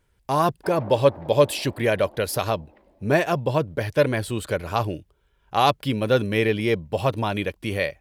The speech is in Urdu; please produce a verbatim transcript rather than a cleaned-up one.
آپ کا بہت بہت شکریہ ڈاکٹر صاحب! میں اب بہت بہتر محسوس کر رہا ہوں۔ آپ کی مدد میرے لیے بہت معنی رکھتی ہے۔